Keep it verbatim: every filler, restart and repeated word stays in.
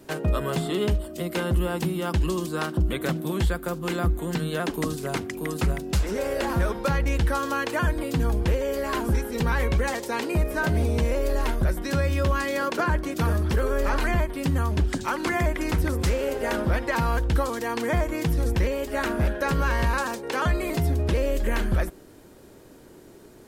I'ma shit, make a drag you closer. Make a push a couple of kumi ya koza, koza. Nobody come and down me no. Sitting my breath, I need some me. Cause the way you want your body control. I'm ready now, I'm ready to stay down. Whether hot cold, I'm ready to stay down. Enter my heart, don't need to play ground.